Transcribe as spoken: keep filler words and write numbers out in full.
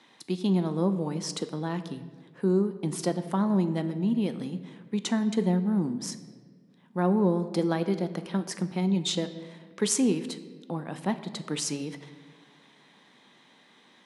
speaking in a low voice to the lackey, who, instead of following them immediately, returned to their rooms. Raoul, delighted at the Count's companionship, perceived, or affected to perceive,